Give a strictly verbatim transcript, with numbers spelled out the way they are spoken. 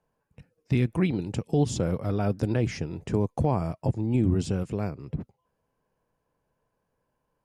The agreement also allowed the nation to acquire of new reserve land.